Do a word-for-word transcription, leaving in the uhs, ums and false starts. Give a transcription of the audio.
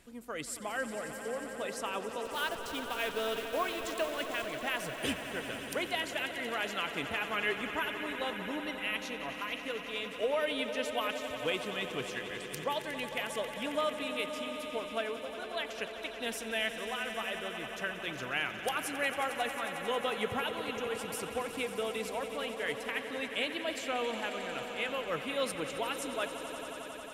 Looking for a smarter, more informed playstyle with a lot of team viability, or you just don't like having a passive crypto. Raid Dash Factory, Horizon Octane, Pathfinder, you probably love movement, action, or high-kill games, or you've just watched way too many Twitch streamers. Gibraltar, Newcastle, you love being a team support player with a little extra thickness in there and a lot of viability to turn things around. Watson, Rampart, Lifeline, Loba, you probably enjoy some support capabilities or playing very tactically, and you might struggle having enough ammo or heals, which Watson, like